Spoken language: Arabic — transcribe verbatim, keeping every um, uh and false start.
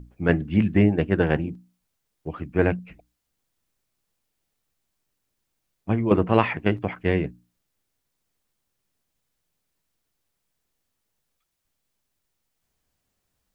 منديل بينا كده غريب، واخد بالك. ايوه ده طلع حكايته حكايه.